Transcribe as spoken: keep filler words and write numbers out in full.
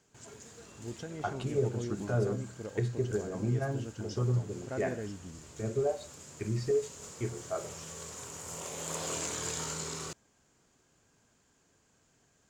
Włóczenie się Aquí el resultado es que predominan los oros venecianos, perlas, grises y rosados.